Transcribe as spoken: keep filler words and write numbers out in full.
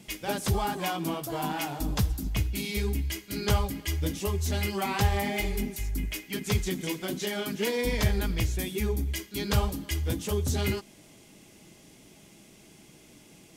That's what I'm about. You know the truths and rights. You teach it to the children. I miss you. You know the truths and